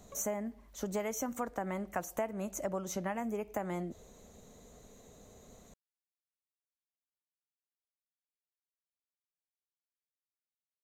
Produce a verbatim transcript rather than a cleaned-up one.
Sen suggereixen fortament que els tèrmits evolucionaren directament